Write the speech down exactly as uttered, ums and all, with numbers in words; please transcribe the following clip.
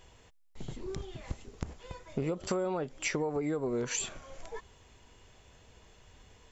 Ёб твою мать, чего выебываешься?